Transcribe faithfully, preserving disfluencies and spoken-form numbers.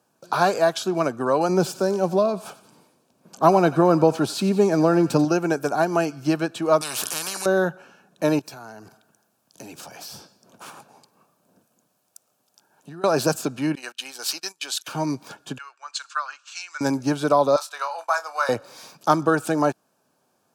I actually want to grow in this thing of love. I want to grow in both receiving and learning to live in it, that I might give it to others anywhere, anytime, any place. You realize that's the beauty of Jesus. He didn't just come to do it once and for all. He came and then gives it all to us to go, oh, by the way, I'm birthing my